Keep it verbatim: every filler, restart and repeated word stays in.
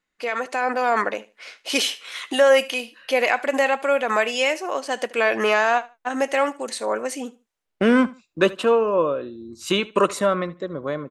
que ya me está dando hambre. Lo de que quieres aprender a programar y eso, o sea, ¿te planeas meter a un curso o algo así? Mm, de hecho, el- sí, próximamente me voy a